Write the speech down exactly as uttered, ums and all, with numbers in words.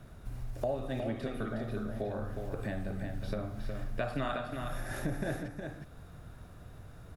all the things all we took for granted before the pandemic. So that's not, that's not